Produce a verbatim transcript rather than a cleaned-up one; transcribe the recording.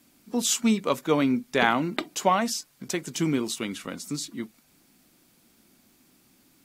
Simple sweep of going down twice. And take the two middle swings, for instance. You